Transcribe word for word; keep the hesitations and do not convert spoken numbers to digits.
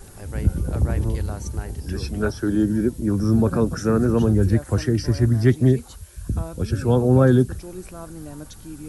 Şimdiden söyleyebilirim. Yıldız'ın bakalım kızına ne zaman gelecek? Paşa eşleşebilecek mi? Paşa şu an on aylık.